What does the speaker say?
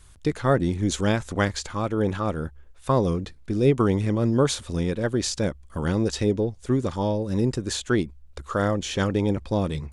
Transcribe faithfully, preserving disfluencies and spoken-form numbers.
Dick Hardy, whose wrath waxed hotter and hotter, followed, belaboring him unmercifully at every step, around the table, through the hall, and into the street, the crowd shouting and applauding.